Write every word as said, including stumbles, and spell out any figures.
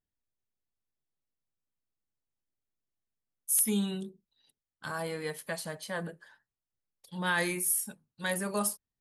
Sim. Ai, eu ia ficar chateada. Mas, mas eu gosto.